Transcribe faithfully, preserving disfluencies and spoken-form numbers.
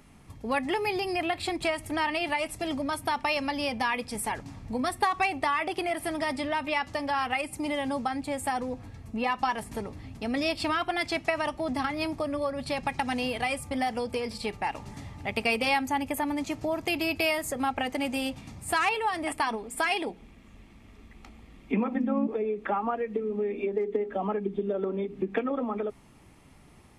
వడ్లు మిల్లింగ్ నిర్లక్ష్యం చేస్తున్నారని రైస్ మిల్ గుమస్తాపై ఎమ్మెల్యే దాడి చేశారు. గుమస్తాపై దాడికి నిరసనగా జిల్లా వ్యాప్తంగా రైస్ మిల్లులను బంద్ చేశారు వ్యాపారస్తులు. ఎమ్మెల్యే క్షమాపణ చెప్పే వరకు ధాన్యం కొనుగోలు చేపట్టమని రైస్ మిల్లర్లు తేల్చి చెప్పారు. రైట్, ఇదే అంశానికి సంబంధించి పూర్తి డీటెయిల్స్ మా ప్రతినిధి సాయిలు అందిస్తారు. సాయిలు హిమబిందు, ఈ కామారెడ్డి ఏదైతే కామారెడ్డి జిల్లాలోని బిక్కనూరు మండలం